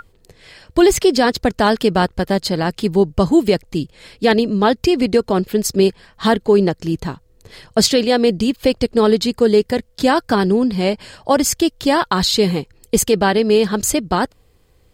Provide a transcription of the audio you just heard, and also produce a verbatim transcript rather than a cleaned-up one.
Police की जांच पड़ताल के बाद पता चला कि वो बहु व्यक्ति यानी मल्टी वीडियो कॉन्फ्रेंस में हर कोई नकली था। ऑस्ट्रेलिया में डीप फेक टेक्नोलॉजी को लेकर क्या कानून है और इसके क्या आशय हैं, इसके बारे में हमसे बात